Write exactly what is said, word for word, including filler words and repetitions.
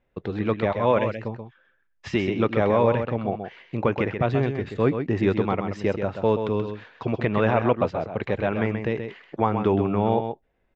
Entonces lo que hago ahora es como, sí, lo que hago ahora es como en cualquier espacio en el que estoy, decido tomarme ciertas fotos, como que no dejarlo pasar, porque realmente cuando uno